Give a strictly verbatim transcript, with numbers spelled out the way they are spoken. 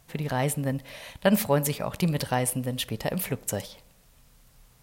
für die Reisenden, dann freuen sich auch die Mitreisenden später im Flugzeug.